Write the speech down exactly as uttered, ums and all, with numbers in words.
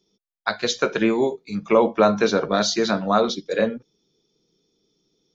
Aquesta tribu inclou plantes herbàcies anuals i perennes.